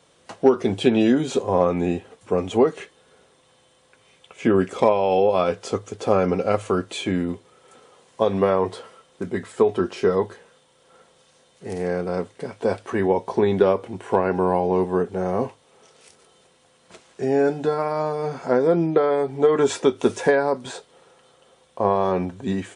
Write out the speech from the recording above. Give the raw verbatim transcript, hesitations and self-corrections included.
Work continues on the Brunswick. If you recall, I took the time and effort to unmount the big filter choke, and I've got that pretty well cleaned up and primer all over it now. And uh, I then uh, noticed that the tabs on the